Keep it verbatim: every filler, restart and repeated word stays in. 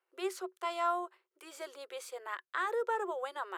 बे सप्तायाव डिजेलनि बेसेना आरो बारायबावबाय नामा?